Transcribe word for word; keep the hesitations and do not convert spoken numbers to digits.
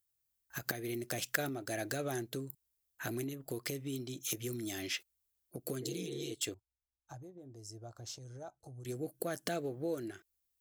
akabire nikahika aha magara g'abantu hamwe n'ebikooko ebindi eby'omu nyanja. Okwongyera ahari ekyo, abeebembezi bakasherura oburyo bw'okukwata abo boona